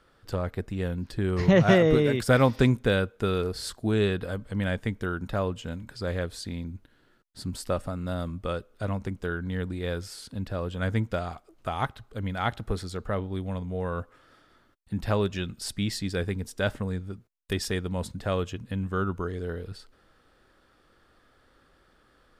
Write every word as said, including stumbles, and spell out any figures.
talk at the end too, because I, I don't think that the squid. I, I mean, I think they're intelligent because I have seen some stuff on them, but I don't think they're nearly as intelligent. I think the the oct. I mean, octopuses are probably one of the more intelligent species. I think it's definitely the they say the most intelligent invertebrate there is.